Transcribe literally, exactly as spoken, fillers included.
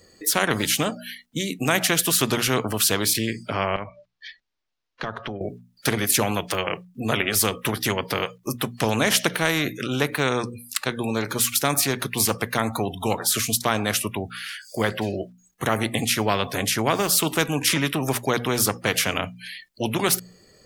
царевична и най-често съдържа в себе си а, както традиционната, нали, за тортилата пълнеж, така и лека, как да го нарека, субстанция като запеканка отгоре. Всъщност това е нещото, което прави енчиладата енчилада, съответно чилито, в което е запечена. От друга